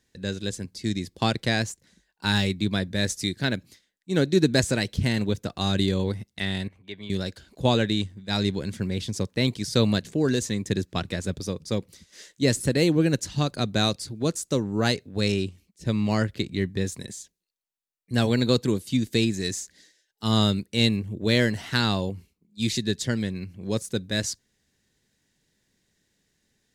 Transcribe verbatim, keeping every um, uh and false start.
does listen to these podcasts. I do my best to kind of, you know, do the best that I can with the audio and giving you like quality, valuable information. So thank you so much for listening to this podcast episode. So yes, today we're going to talk about what's the right way to market your business. Now we're going to go through a few phases um, in where and how you should determine what's the best